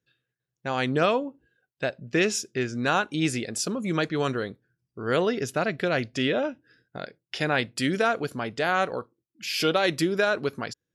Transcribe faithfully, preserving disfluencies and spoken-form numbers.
Now, I know that this is not easy, and some of you might be wondering, really? Is that a good idea? Uh, can I do that with my dad, or should I do that with my